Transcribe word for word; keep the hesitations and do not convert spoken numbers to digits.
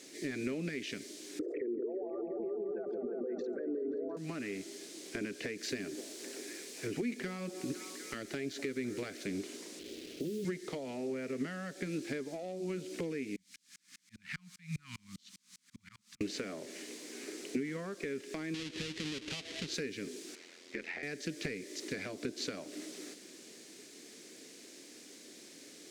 And no nation can go on indefinitely spending more money than it takes in. As we count our Thanksgiving blessings, we recall that Americans have always believed in helping those who help themselves. New York has finally taken the tough decision it had to take to help itself.